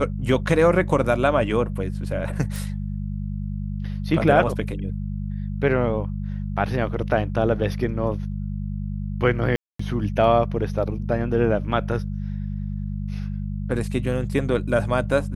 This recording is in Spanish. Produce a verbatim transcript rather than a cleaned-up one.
Yo creo recordar la mayor, pues, o sea, Sí, cuando éramos claro, pequeños. pero, parce, me acuerdo también todas las veces que nos, pues, nos insultaba por estar dañándole las matas. Pero es que yo no entiendo, las matas